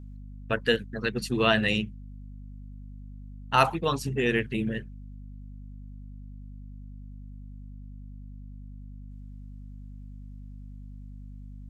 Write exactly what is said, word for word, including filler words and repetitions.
But मतलब कुछ हुआ नहीं। आपकी कौन सी फेवरेट टीम है?